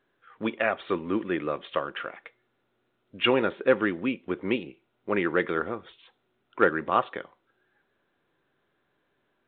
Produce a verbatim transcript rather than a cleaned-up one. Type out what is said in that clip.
We absolutely love Star Trek. Join us every week with me, one of your regular hosts, Gregory Bosco.